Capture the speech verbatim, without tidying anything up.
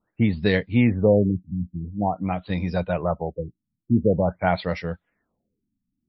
he's there. He's the only, not, I'm not saying he's at that level, but he's their best pass rusher.